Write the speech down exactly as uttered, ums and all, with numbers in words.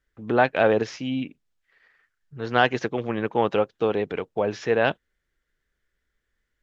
Black, a ver si no es nada que esté confundiendo con otro actor, eh, pero ¿cuál será?